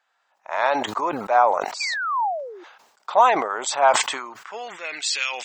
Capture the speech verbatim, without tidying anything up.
and good balance. Climbers have to pull themselves